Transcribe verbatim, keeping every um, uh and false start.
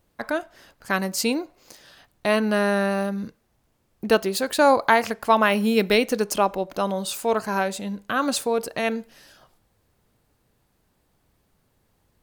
We gaan het zien. En uh, dat is ook zo. Eigenlijk kwam hij hier beter de trap op dan ons vorige huis in Amersfoort. En